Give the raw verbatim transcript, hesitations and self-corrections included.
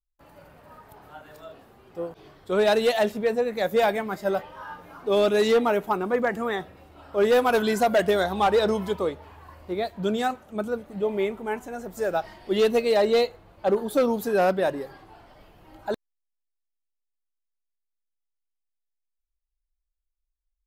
तो तो यार ये एल सी पी एस का कैफ़े आ गया माशाल्लाह। और ये हमारे फाना भाई बैठे हुए हैं और ये हमारे वली साहब बैठे हुए हैं, हमारे अरूब जतोई। ठीक है, दुनिया मतलब जो मेन कमेंट्स है ना सबसे ज़्यादा वो ये थे कि यार ये उस अरूब से ज़्यादा प्यारी है।